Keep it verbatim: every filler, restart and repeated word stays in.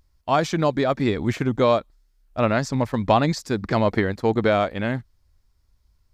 I should not be up here. We should have got, I don't know, someone from Bunnings to come up here and talk about, you know,